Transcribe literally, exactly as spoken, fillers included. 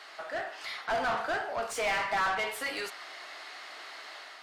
അത് നമുക്ക് tablets use